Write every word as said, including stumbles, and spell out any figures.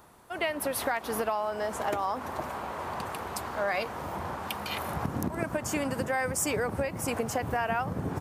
No dents or scratches at all in this at all. All right. We're gonna put you into the driver's seat real quick so you can check that out.